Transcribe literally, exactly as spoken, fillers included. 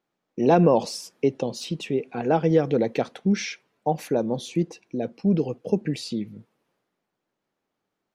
L'amorce étant située à l'arrière de la cartouche enflamme ensuite la poudre propulsive.